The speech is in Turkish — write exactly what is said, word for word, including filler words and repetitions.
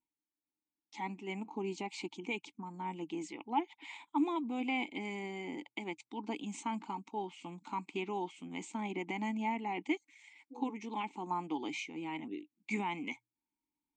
kendilerini koruyacak şekilde ekipmanlarla geziyorlar. Ama böyle, eee, evet, burada insan kampı olsun, kamp yeri olsun vesaire denen yerlerde korucular falan dolaşıyor, yani, güvenli.